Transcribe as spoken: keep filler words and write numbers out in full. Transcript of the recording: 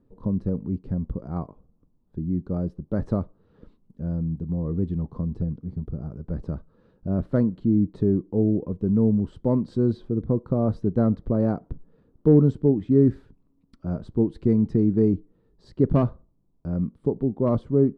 content we can put out for you guys, the better. Um, the more original content we can put out, the better. Uh, thank you to all of the normal sponsors for the podcast, the Down to Play app, Borden Sports Youth, uh, Sports King T V, Skipper, um, Football Grassroots,